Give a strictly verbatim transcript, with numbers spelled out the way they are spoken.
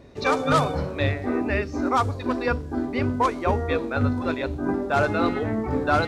Med näsra på sin porträtt, min pojke och ben, men en skola let. Där är denna mor, där är